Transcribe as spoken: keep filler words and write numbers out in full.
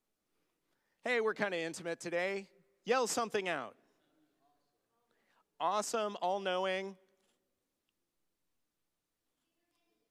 Hey, we're kind of intimate today. Yell something out. Awesome, all-knowing.